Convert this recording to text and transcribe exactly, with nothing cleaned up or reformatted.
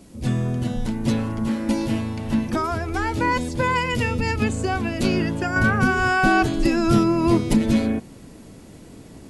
Calling my best friend who'll give her somebody to talk to.